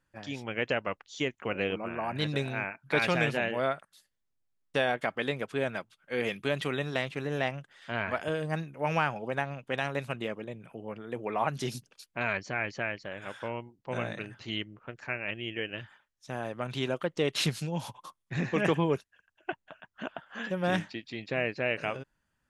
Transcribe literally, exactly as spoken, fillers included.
กิ้งมันก็จะแบบเครียดกว่าเดิมร้อนๆนิดนึงก็ช่วงหนึ่งผมว่าจะกลับไปเล่นกับเพื่อนแบบเออเห็นเพื่อนชวนเล่นแรงชวนเล่นแรงว่าเอองั้นว่างๆผมก็ไปนั่งไปนั่งเล่นคนเดียวไปเล่นโอ้โหเลยหัวร้อนจริงอ่าใช่ใช่ใช่ครับเพราะเพราะมันเป็นทีมค่อนข้างไอ้นี่ด้วยนะใช่บางทีเราก็เจอทีมโง่พูดก็พูดใช่ไหมจริงจริงใช่ใช่ครับ